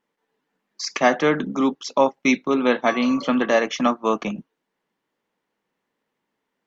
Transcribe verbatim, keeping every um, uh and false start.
Scattered groups of people were hurrying from the direction of working.